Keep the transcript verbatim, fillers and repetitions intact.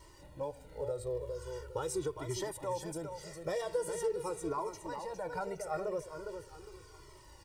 noch oder so. Oder so. Weiß nicht, ob die Geschäfte offen sind. Naja, das ist jedenfalls ein Lautsprecher, da kann nichts anderes.